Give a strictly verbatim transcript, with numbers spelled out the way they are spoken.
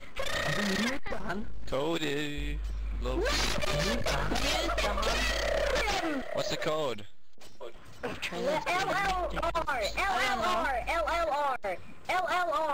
Mutan. Cody. Mutan. What's the code? L L R L L R L L R L L R L L R